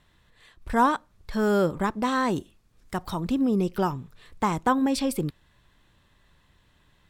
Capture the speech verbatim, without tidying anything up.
เพราะเธอรับได้กับของที่มีในกล่องแต่ต้องไม่ใช่สิน